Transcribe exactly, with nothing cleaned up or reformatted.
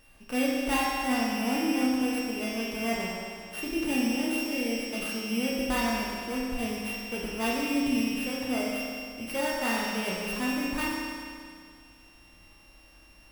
It goes back from one number to the other together. To become more serious as you near the bottom of the fourth page with the writing routine so close, you feel like there is a hundred